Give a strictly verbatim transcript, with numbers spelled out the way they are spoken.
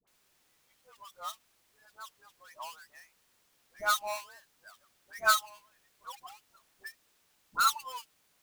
Look up. Philadelphia play all their games. They got them all in. They got them all in. You know what? I'm a little